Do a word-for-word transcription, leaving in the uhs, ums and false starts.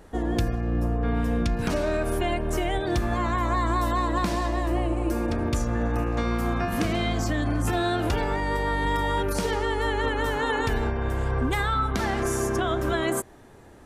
Perfect in light, visions of rapture now burst on my